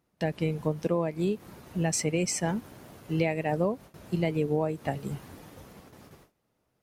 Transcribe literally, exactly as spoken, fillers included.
La que encontró allí la cereza le agradó y la llevó a Italia.